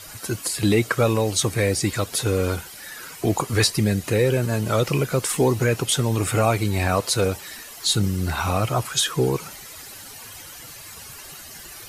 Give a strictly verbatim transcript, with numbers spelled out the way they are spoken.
Het, het leek wel alsof hij zich had uh, ook vestimentair en, en uiterlijk had voorbereid op zijn ondervraging. Hij had uh, zijn haar afgeschoren.